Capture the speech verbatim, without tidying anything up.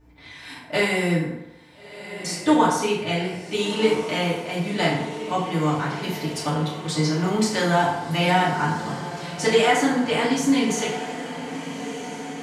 Øh, stort set alle dele af, af Jylland oplever ret hæftige trådningsprocesser. Nogle steder værre end andre. Så det er, sådan, det er lige sådan en